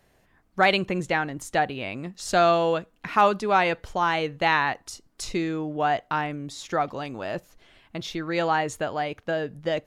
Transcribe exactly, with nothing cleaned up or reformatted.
writing things down and studying. So how do I apply that to what I'm struggling with? And she realized that like the the